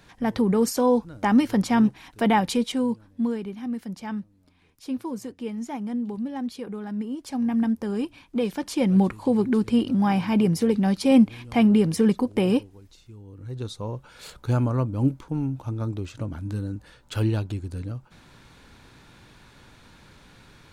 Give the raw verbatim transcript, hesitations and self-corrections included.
là thủ đô Seoul tám mươi phần trăm và đảo Jeju mười đến hai mươi phần trăm. Chính phủ dự kiến giải ngân bốn mươi lăm triệu đô la Mỹ trong năm năm tới để phát triển một khu vực đô thị ngoài hai điểm du lịch nói trên thành điểm du lịch quốc tế.